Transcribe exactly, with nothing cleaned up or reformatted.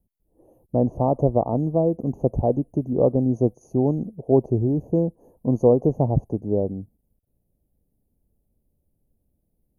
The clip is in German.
Mein Vater war Anwalt und verteidigte die Organisation Rote Hilfe und sollte verhaftet werden.